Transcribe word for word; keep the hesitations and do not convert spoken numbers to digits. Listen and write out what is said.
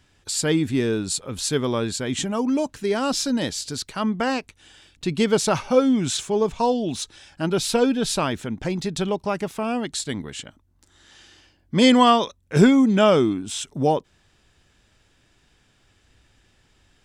saviours of civilization. Oh, look, the arsonist has come back to give us a hose full of holes and a soda siphon painted to look like a fire extinguisher. Meanwhile, who knows what